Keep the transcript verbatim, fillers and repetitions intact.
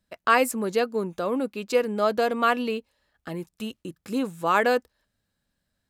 आयज म्हजे गुंतवणुकीचेर नदर मारली आनी ती इतली वाडत